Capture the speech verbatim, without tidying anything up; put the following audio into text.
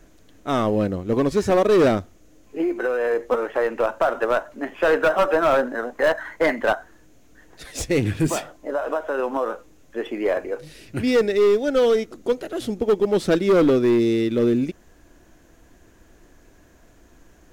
Ah, bueno. ¿Lo conocés a Barreda? Sí, pero eh, ya en todas partes. Va. Ya en todas partes no, en realidad entra. Sí. Bueno, la base de humor presidiario. Bien, eh, bueno, y contanos un poco cómo salió lo de lo del